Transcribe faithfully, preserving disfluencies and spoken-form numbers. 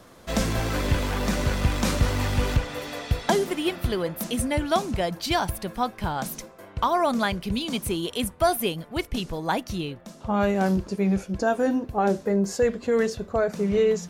Over the Influence is no longer just a podcast. Our online community is buzzing with people like you. Hi, I'm Davina from Devon. I've been super curious for quite a few years,